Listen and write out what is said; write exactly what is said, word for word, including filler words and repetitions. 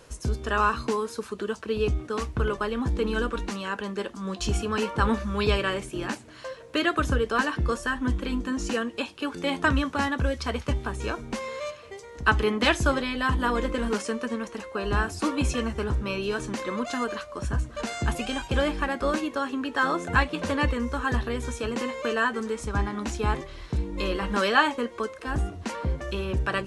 sus trabajos, sus futuros proyectos, por lo cual hemos tenido la oportunidad de aprender muchísimo y estamos muy agradecidas. Pero por sobre todas las cosas, nuestra intención es que ustedes también puedan aprovechar este espacio, aprender sobre las labores de los docentes de nuestra escuela, sus visiones de los medios, entre muchas otras cosas. Así que los quiero dejar a todos y todas invitados a que estén atentos a las redes sociales de la escuela, donde se van a anunciar eh, las novedades del podcast, eh, para